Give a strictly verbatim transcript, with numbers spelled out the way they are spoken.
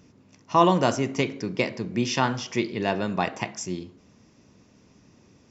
how long does it take to get to Bishan Street eleven by taxi